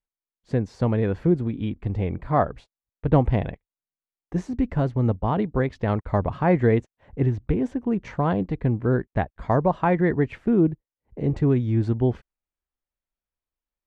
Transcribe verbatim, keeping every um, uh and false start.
since so many of the foods we eat contain carbs. But don't panic. This is because when the body breaks down carbohydrates, it is basically trying to convert that carbohydrate-rich food into a usable food.